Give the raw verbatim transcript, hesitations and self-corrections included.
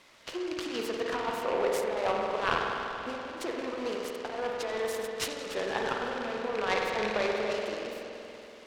King keys of the castle which lay on the lap, he immediately released Earl of Jonas' children and other noble knights and brave ladies.